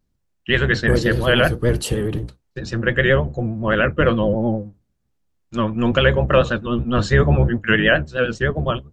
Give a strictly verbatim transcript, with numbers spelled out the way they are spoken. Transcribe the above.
Y eso que sé, Oye, sé eso suena modelar. súper chévere. Siempre he querido como modelar, pero no, no, nunca le he comprado. O sea, no, no ha sido como mi prioridad. O sea, ha sido como algo